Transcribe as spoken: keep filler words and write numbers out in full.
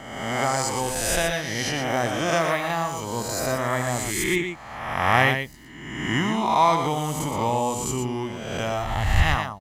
guys go to seven. Make sure you guys do that right now. So go to seven right now as we speak. Alright. You are going to go to the